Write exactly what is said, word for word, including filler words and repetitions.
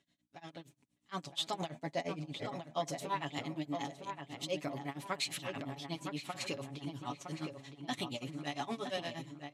waren een aantal standaardpartijen die er altijd waren. En men, uh, zeker ook naar een fractievraag, als je net in je fractie over dingen had, en dan, dan ging je even bij andere, bij